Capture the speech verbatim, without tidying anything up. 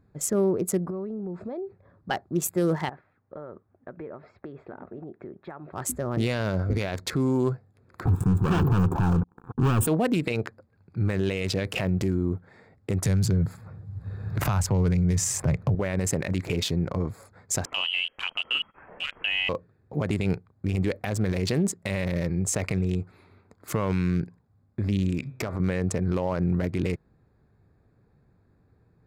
So it's a growing movement, but we still have uh, a bit of space lah. We need to jump faster on. Yeah, we have two. So what do you think Malaysia can do in terms of fast forwarding this like awareness and education of sustainability? What do you think we can do as Malaysians? And secondly, from the government and law and regulation